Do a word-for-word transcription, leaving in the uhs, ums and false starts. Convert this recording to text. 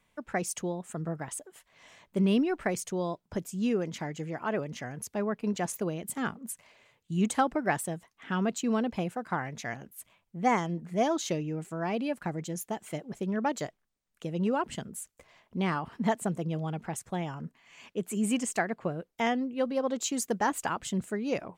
Your Price Tool from Progressive. The Name Your Price Tool puts you in charge of your auto insurance by working just the way it sounds. You tell Progressive how much you want to pay for car insurance. Then they'll show you a variety of coverages that fit within your budget, giving you options. Now, that's something you'll want to press play on. It's easy to start a quote, and you'll be able to choose the best option for you,